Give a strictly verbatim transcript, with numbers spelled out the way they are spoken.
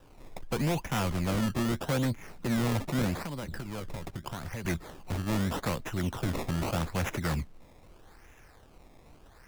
But more cloudy though, you'll be returning in the afternoon. Some of that could work out to be quite heavy as winds start to increase from the southwest again.